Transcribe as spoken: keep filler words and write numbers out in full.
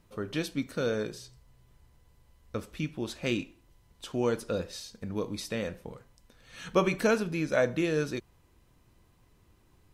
For just because of people's hate towards us and what we stand for. But because of these ideas, it